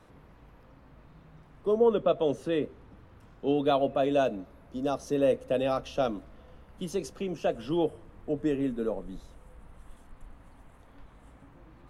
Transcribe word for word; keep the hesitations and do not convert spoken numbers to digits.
Comment ne pas penser au Garo Paylan, Pinar Selek, Taner Aksham, qui s'expriment chaque jour au péril de leur vie.